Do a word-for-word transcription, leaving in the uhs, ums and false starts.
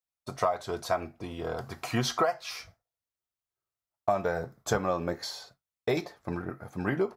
to try to attempt the uh, the Q scratch on the Terminal Mix eight from from Reloop.